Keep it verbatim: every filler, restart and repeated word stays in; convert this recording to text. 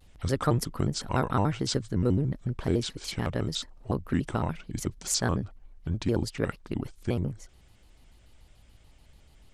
As a consequence, our art is of the moon and plays with shadows, while Greek art is of the sun and deals directly with things.